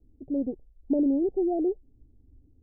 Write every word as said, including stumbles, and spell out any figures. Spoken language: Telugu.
లేదు. మనం ఏం చెయ్యాలి?